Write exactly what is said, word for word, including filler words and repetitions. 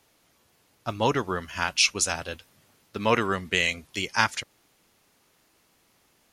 A motorroom hatch was added, the motorroom being the aftermost.